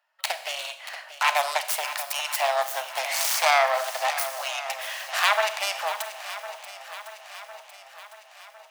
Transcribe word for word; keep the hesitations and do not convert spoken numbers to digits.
to the analytic details of this show over the next week. How many people